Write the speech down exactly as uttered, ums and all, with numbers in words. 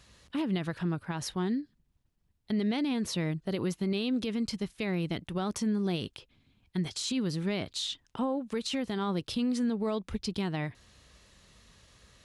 "I have never come across one." And the men answered that it was the name given to the fairy that dwelt in the lake, and that she was rich, oh, richer than all the kings in the world put together.